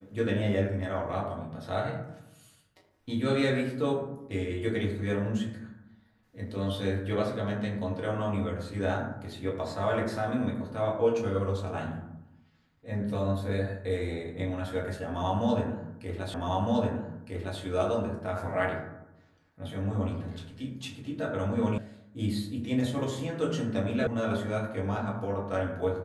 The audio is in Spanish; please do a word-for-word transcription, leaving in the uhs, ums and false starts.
Yo tenía ya el dinero ahorrado para mi pasaje y yo había visto, eh, yo quería estudiar música. Entonces yo básicamente encontré una universidad que si yo pasaba el examen me costaba ocho euros al año. Entonces, eh, en una ciudad que se llamaba Módena, que es la, se llamaba Módena, que es la ciudad donde está Ferrari. Una ciudad muy bonita, chiquitita, chiquitita pero muy bonita. Y, y tiene solo ciento ochenta mil, una de las ciudades que más aporta impuestos